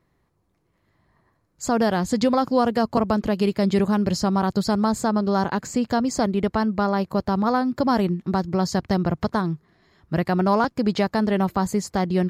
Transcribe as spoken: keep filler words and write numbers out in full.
Saudara, sejumlah keluarga korban tragedi Kanjuruhan bersama ratusan massa menggelar aksi Kamisan di depan Balai Kota Malang kemarin empat belas September petang. Mereka menolak kebijakan renovasi Stadion